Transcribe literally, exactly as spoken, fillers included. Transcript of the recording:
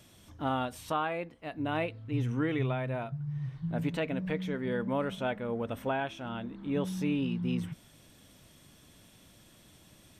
uh, side at night, these really light up. Uh, if you're taking a picture of your motorcycle with a flash on, you'll see these